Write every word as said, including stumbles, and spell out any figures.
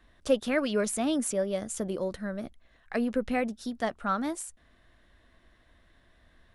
Take care what you are saying, Celia, said the old hermit. Are you prepared to keep that promise?